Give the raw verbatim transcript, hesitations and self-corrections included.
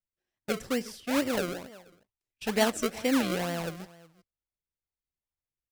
Être sûr, euh, je garde secret, mais euh,